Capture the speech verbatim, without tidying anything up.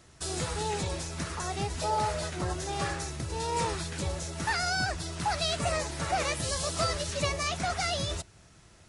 あれと画面で、ああ、お姉ちゃん、ガラスの向こうに知らない人がいる。